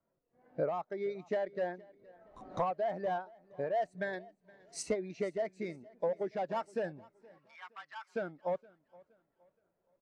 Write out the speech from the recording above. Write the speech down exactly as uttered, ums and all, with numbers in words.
Rakıyı içerken kadehle resmen sevişeceksin, okuşacaksın, yapacaksın. O